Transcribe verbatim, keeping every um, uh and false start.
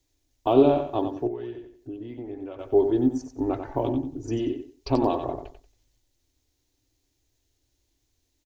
Alle Amphoe liegen in der Provinz Nakhon Si Thammarat.